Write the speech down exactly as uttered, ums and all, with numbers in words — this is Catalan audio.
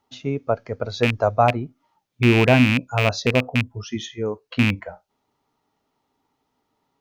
així perquè presenta bari i urani a la seva composició química.